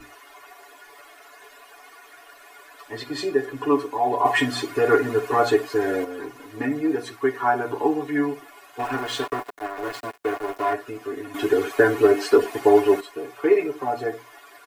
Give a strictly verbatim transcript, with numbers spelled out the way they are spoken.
As you can see, that concludes all the options that are in the project uh, menu. That's a quick high-level overview. We'll have a separate uh, lesson that will dive deeper into those templates, those proposals, the creating a project.